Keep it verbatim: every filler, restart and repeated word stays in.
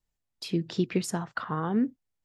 to keep yourself calm